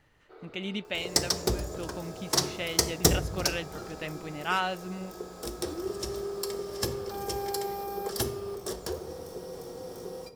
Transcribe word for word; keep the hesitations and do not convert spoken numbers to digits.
Anche lì dipende molto con chi si sceglie di trascorrere il proprio tempo in Erasmus.